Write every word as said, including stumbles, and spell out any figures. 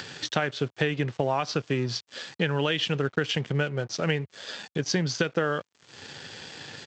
types of pagan philosophies in relation to their Christian commitments. I mean, it seems that there